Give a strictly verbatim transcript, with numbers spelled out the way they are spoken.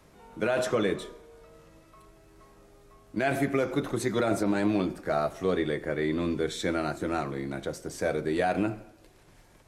Dragi colegi, ne-ar fi plăcut cu siguranță mai mult ca florile care inundă scena naționalului în această seară de iarnă